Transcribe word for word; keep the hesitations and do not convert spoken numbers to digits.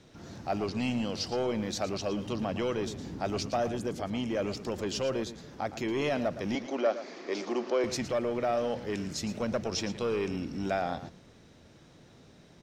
a los niños, jóvenes, a los adultos mayores, a los padres de familia, a los profesores, a que vean la película. El Grupo Éxito ha logrado el cincuenta por ciento de la